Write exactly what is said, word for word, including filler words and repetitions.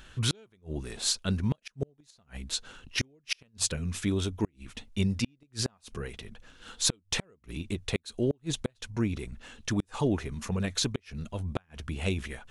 Observing all this, and much more besides, George Shenstone feels aggrieved, indeed exasperated, so terribly it takes all his best breeding to withhold him from an exhibition of bad behaviour.